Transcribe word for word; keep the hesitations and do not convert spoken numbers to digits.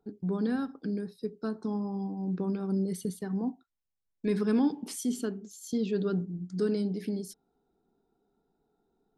bonheur ne fait pas ton bonheur nécessairement, mais vraiment, si ça, si je dois donner une définition